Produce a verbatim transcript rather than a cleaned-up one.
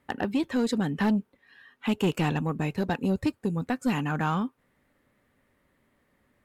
bạn đã viết thơ cho bản thân, hay kể cả là một bài thơ bạn yêu thích từ một tác giả nào đó.